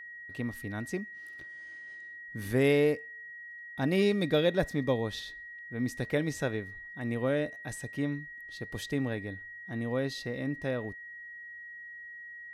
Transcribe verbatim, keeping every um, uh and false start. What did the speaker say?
החלקים הפיננסיים, ואני מגרד לעצמי בראש, ומסתכל מסביב. אני רואה עסקים שפושטים רגל, אני רואה שאין תיירות.